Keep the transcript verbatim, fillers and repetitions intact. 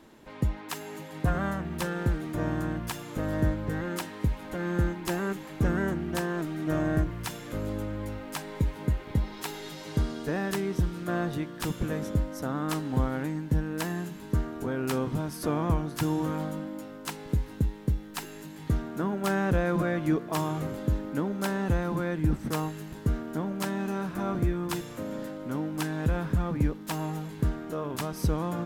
There is a magical place somewhere in the land where love absorbs the world. No matter where you are, no matter where you're from, no matter how you eat, no matter how you are, love absorbs.